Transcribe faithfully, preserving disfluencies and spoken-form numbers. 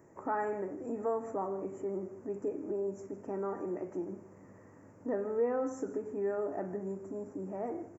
crime and evil flourish in wicked ways we cannot imagine. The real superhero ability he had